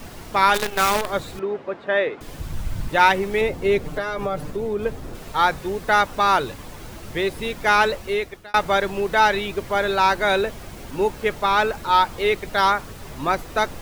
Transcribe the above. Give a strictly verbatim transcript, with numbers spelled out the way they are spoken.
पाल नाव sloop छै जाहिमे एकटा मस्तूल आ दूटा पाल बेसी काल एकटा बरमूडा रिग पर लागल मुख्य पाल आ एकटा मस्तक